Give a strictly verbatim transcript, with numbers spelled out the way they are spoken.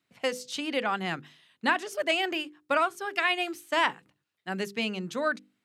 has cheated on him. Not just with Andy, but also a guy named Seth. Now, this being in Georgia,